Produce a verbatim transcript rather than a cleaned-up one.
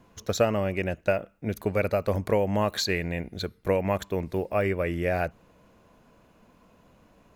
sanoinkin, että nyt kun vertaa tuohon Pro Maxiin, niin se Pro Max tuntuu aivan jäät